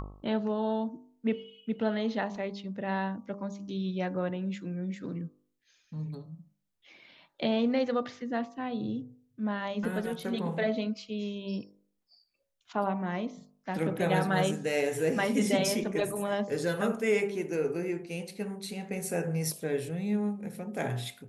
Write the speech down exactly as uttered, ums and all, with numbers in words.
Eu vou me, me planejar certinho para conseguir ir agora em junho, em julho. Uhum. É, Inês, eu vou precisar sair, mas depois ah, eu te tá ligo bom. pra gente falar mais, tá? Pra eu pegar mais, mais ideias aí. Mais ideias sobre algumas... Eu já anotei aqui do, do Rio Quente que eu não tinha pensado nisso para junho, é fantástico.